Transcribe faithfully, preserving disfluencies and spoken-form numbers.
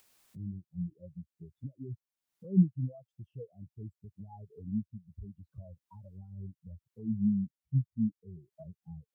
only on the L V Sports Network. Or you can watch the show on Facebook Live or YouTube. The page is called Out of Line. That's O U T T A L I